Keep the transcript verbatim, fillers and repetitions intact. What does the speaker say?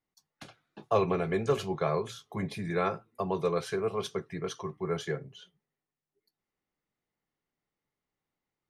El manament dels vocals coincidirà amb el de les seves respectives corporacions.